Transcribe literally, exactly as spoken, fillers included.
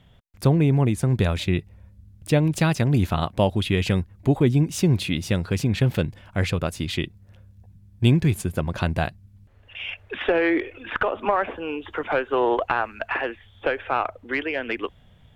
总理莫里森表示，将加强立法保护学生不会因性取向和性身份而受到歧视。您对此怎么看待？ So Scott Morrison's proposal um, has so far really only looked